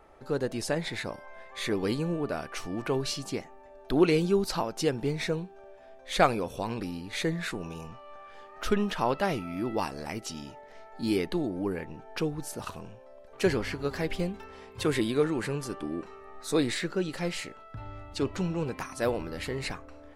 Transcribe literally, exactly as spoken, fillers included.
歌的第三十首是韦应物的《滁州西涧》。独怜幽草涧边生，上有黄鹂深树鸣。春潮带雨晚来急，野渡无人舟自横。这首诗歌开篇就是一个入声字读，所以诗歌一开始就重重地打在我们的身上，